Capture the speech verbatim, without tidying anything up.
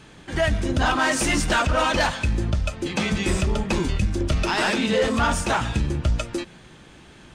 Now my sister, brother, you be the Fugu, I be the master.